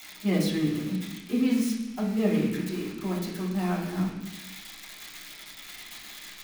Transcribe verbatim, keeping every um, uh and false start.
Yes, really. It is a very pretty poetical paragraph.